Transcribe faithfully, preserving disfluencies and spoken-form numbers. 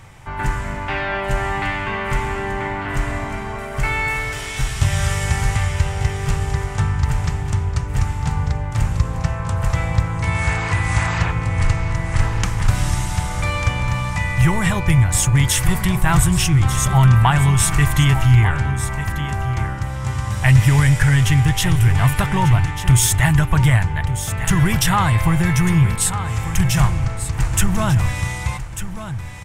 You're helping us reach fifty thousand shoes on Milo's fiftieth year. And you're encouraging the children of Tacloban to stand up again, to reach high for their dreams, to jump, to run,